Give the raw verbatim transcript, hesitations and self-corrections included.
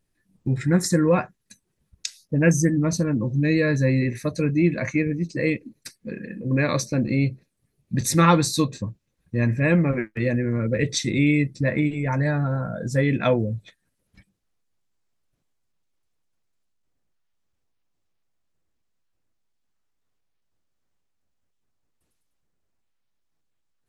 وفي نفس الوقت تنزل مثلا أغنية زي الفترة دي الأخيرة دي، تلاقي الأغنية أصلا إيه، بتسمعها بالصدفة. يعني فاهم، ما- يعني ما بقتش إيه تلاقي عليها زي الأول.